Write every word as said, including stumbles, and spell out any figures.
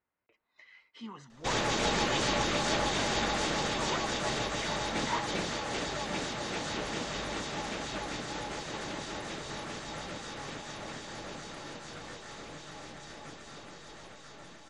He was once